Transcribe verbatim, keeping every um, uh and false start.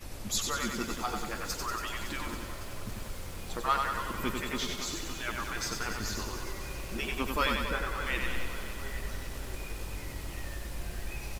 Subscribe to the podcast wherever you do it. Turn on your notifications so you never miss an episode. Leave a five-star rating.